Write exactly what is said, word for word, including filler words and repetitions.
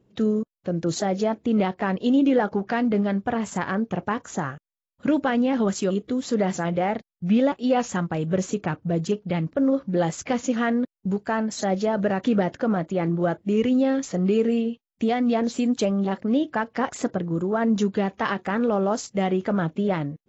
itu, tentu saja tindakan ini dilakukan dengan perasaan terpaksa. Rupanya Hwasyo itu sudah sadar, bila ia sampai bersikap bajik dan penuh belas kasihan, bukan saja berakibat kematian buat dirinya sendiri, Tian Yan Sin Cheng yakni kakak seperguruan juga tak akan lolos dari kematian.